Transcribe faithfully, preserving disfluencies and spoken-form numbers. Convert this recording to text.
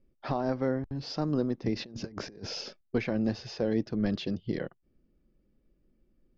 However, some limitations exist, which are necessary to mention here.